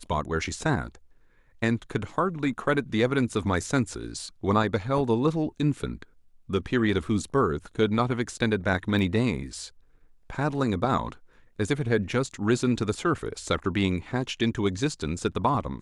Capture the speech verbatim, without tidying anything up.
spot where she sat, and could hardly credit the evidence of my senses when I beheld a little infant, the period of whose birth could not have extended back many days, paddling about as if it had just risen to the surface after being hatched into existence at the bottom.